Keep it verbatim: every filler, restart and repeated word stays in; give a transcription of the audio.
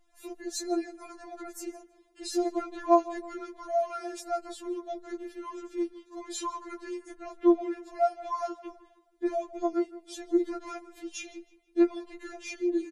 Soppressione di la democrazia, che se coltivava in quelle parole è stata solo bocca di filosofi, come sono credenti Platone e Fulano Alto, per opera seguita da F C, demoti che accende